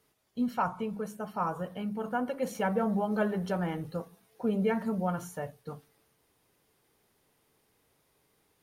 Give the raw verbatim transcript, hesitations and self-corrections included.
Infatti in questa fase è importante che si abbia un buon galleggiamento, quindi anche un buon assetto.